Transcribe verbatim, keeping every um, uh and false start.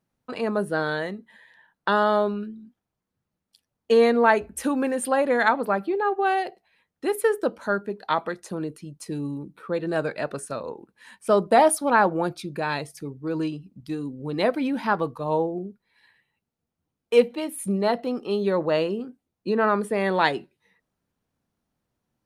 Amazon, um and, like, two minutes later, I was like, "You know what? This is the perfect opportunity to create another episode." So that's what I want you guys to really do. Whenever you have a goal if it's nothing in your way, you know what I'm saying? Like